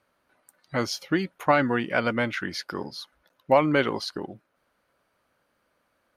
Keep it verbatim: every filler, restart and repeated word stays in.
It has three primary elementary schools, one middle school.